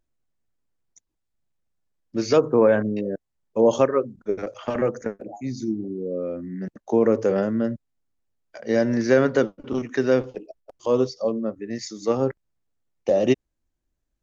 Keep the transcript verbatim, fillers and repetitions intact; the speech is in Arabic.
بالظبط. هو يعني هو خرج خرج تركيزه من الكورة تماما. يعني زي ما انت بتقول كده، في الأول خالص اول ما فينيسيوس ظهر تقريبا